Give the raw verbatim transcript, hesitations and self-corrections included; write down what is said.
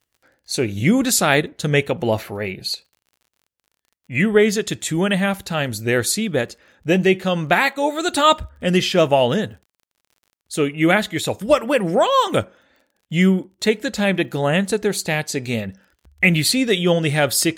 So you decide to make a bluff raise. You raise it to two and a half times their C-bet, then they come back over the top and they shove all in. So you ask yourself, what went wrong? You take the time to glance at their stats again, and you see that you only have six